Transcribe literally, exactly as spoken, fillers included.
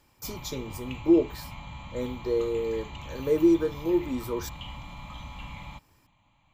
teachings in books and, uh, and maybe even movies or